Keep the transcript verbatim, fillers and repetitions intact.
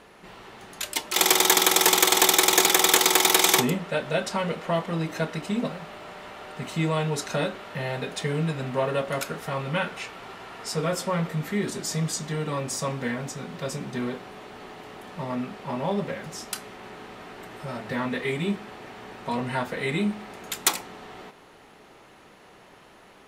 See, that, that time it properly cut the key line. The key line was cut, and it tuned, and then brought it up after it found the match. So that's why I'm confused. It seems to do it on some bands, and it doesn't do it on, on all the bands. Uh, down to eighty, bottom half of eighty.